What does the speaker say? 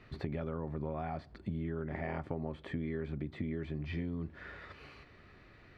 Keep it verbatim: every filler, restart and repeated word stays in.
together over the last year and a half, almost two years. It'll be two years in June.